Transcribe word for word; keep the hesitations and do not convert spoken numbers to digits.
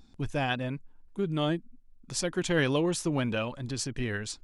With that in, "Good night," the secretary lowers the window and disappears.